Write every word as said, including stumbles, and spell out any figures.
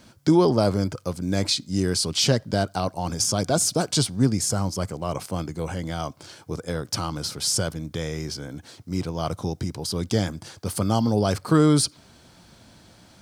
through eleventh of next year. So check that out on his site. That's that just really sounds like a lot of fun to go hang out with Eric Thomas for seven days and meet a lot of cool people. So again, the Phenomenal Life Cruise.